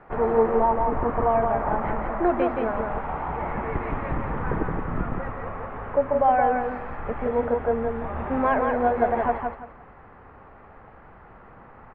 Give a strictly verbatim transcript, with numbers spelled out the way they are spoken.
sallallahu kutulardan notice. Kookaburras, if you look at them, you might realize that they have